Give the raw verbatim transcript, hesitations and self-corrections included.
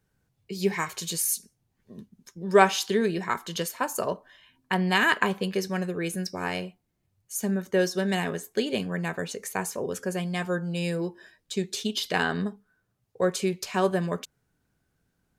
you have to just rush through. You have to just hustle. And that, I think, is one of the reasons why some of those women I was leading were never successful, was because I never knew to teach them or to tell them or to